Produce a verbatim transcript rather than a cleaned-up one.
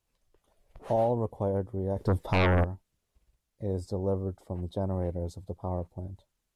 All required reactive power is delivered from the generators of the power plant.